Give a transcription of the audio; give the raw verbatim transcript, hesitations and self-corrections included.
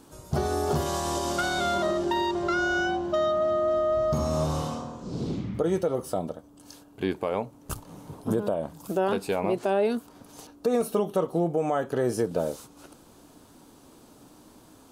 Привіт, Олександре. Привіт, Павел. Вітаю. Да, Тетяна. Вітаю. Ти інструктор клубу My Crazy Dive.